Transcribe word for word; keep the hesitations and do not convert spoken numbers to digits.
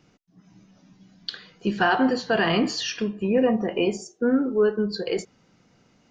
Die Farben des Vereins Studierender Espen wurden zur Espener